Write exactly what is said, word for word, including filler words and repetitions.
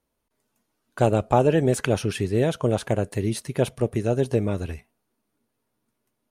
Cada padre mezcla sus ideas con las características propiedades de madre.